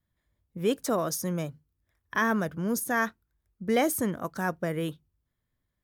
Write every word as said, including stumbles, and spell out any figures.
Victor Osimhen, Ahmed Musa, Blessing Okagbare